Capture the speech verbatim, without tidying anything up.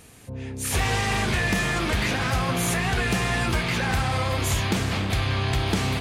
Sand in the clouds, sand in the clouds.